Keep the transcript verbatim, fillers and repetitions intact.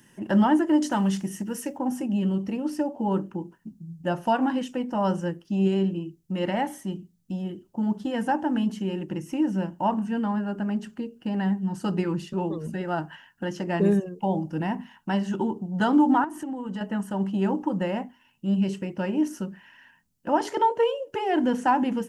Nós acreditamos que se você conseguir nutrir o seu corpo da forma respeitosa que ele merece e com o que exatamente ele precisa, óbvio, não exatamente porque, porque, né, não sou Deus, ou Uhum. sei lá, para chegar nesse Uhum. ponto, né? Mas o- dando o máximo de atenção que eu puder em respeito a isso, eu acho que não tem perda, sabe?